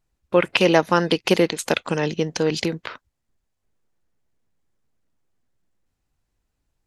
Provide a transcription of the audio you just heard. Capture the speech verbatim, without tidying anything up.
Porque el afán de querer estar con alguien todo el tiempo.